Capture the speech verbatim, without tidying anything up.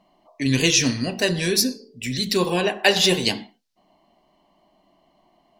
Une région montagneuse du littoral algérien.